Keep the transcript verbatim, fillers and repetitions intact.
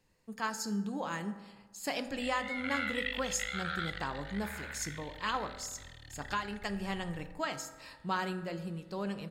kasunduan sa empleyadong nag-request ng tinatawag na flexible hours. Sakaling tanggihan ng request, maaaring dalhin ito ng